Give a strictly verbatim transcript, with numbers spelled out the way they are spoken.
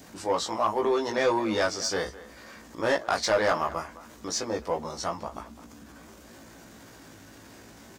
for some ahoro in your years, say, me a chariamaba, Miss me problem, some papa.